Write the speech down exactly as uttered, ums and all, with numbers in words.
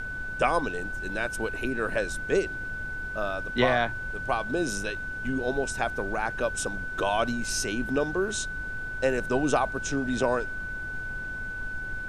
dominant, and that's what Hader has been. Uh, the yeah. Problem, the problem is, is that you almost have to rack up some gaudy save numbers, and if those opportunities aren't